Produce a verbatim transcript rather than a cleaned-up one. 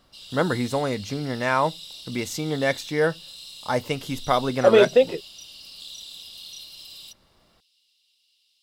Remember, he's only a junior now. He'll be a senior next year. I think he's probably going to... I mean, rec- think...